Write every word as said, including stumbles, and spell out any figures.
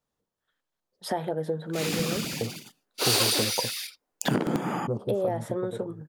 ¿Sabes lo que es un submarino, no? Sí, sí, sí, conozco. No soy Eh, fan hacerme un tampoco, sub... pero...